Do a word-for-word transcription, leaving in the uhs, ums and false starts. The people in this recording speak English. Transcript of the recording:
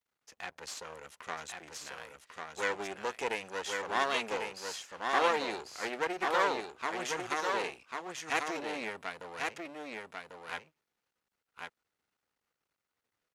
episode of Crosby's Night, of Crosby's where we Night. look at English where from all angles. English from all How angles. are you? Are you ready to How go? Are you? How are was you your holiday? How was your Happy holiday? New Year, by the way. Happy New Year, by the way.